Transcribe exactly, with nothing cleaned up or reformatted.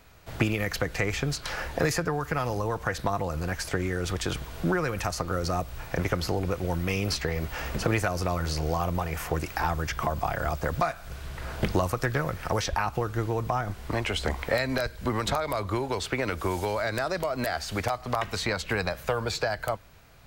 meeting expectations, and they said they're working on a lower price model in the next three years, which is really when Tesla grows up and becomes a little bit more mainstream. seventy thousand dollars is a lot of money for the average car buyer out there, but love what they're doing. I wish Apple or Google would buy them. Interesting. And uh, we've been talking about Google, speaking of Google, and now they bought Nest. We talked about this yesterday, that thermostat company.